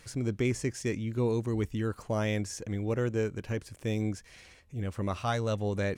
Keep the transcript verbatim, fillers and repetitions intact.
some of the basics that you go over with your clients? I mean, what are the, the types of things, you know, from a high level that